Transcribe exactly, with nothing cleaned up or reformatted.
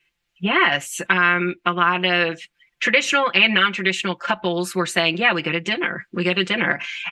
Yes. Um, a lot of traditional and non-traditional couples were saying, yeah, we go to dinner. We go to dinner.